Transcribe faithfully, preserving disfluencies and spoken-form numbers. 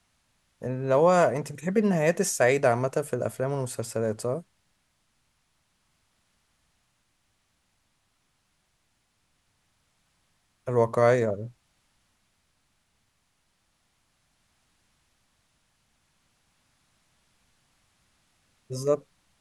اللي هو انت بتحبي النهايات السعيدة عامة في الافلام والمسلسلات، صح؟ الواقعية. بالظبط.